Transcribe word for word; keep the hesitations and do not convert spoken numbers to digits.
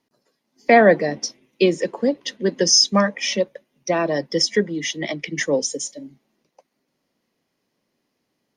Farragut is equipped with the Smartship data distribution and control system.